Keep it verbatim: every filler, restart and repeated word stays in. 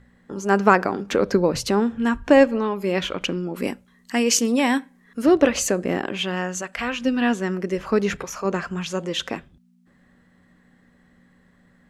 z nadwagą czy otyłością, na pewno wiesz, o czym mówię. A jeśli nie, wyobraź sobie, że za każdym razem, gdy wchodzisz po schodach, masz zadyszkę.